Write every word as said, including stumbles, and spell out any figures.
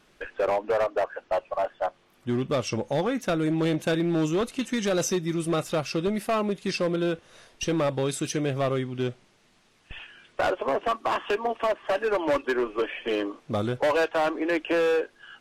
احترام دارم، در خدمتتون هستم. درود بر شما آقای طلایی. مهمترین موضوعاتی که توی جلسه دیروز مطرح شده میفرمایید که شامل چه مباحث و چه محورایی بوده؟ در اصل مثلا بحث مفصلی رو ما دیروز داشتیم. بله. واقعا هم اینه که